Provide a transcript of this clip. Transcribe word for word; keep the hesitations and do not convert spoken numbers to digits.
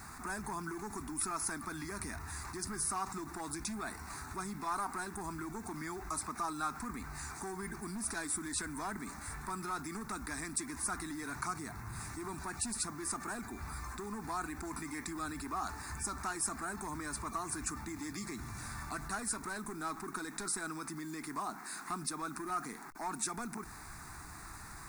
अप्रैल को हम लोगों को दूसरा सैंपल लिया गया जिसमें सात लोग पॉजिटिव आए। वहीं बारह अप्रैल को हम लोगों को मेयो अस्पताल नागपुर में कोविड उन्नीस के आइसोलेशन वार्ड में पंद्रह दिनों तक गहन चिकित्सा के लिए रखा गया एवं पच्चीस छब्बीस अप्रैल को दोनों बार रिपोर्ट निगेटिव आने के बाद सत्ताईस अप्रैल को हमें अस्पताल से छुट्टी दे दी गई। अट्ठाईस अप्रैल को नागपुर कलेक्टर से अनुमति मिलने के बाद हम जबलपुर आ गए और जबलपुर